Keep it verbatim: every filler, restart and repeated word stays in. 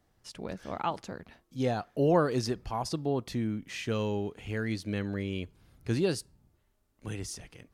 with or altered. Yeah. Or is it possible to show Harry's memory? Because he has, wait a second.